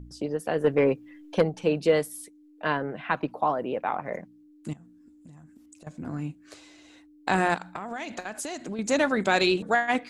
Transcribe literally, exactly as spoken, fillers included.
She just has a very contagious, um, happy quality about her. Yeah, yeah, definitely. Uh, all right, that's it. We did, everybody. Rec,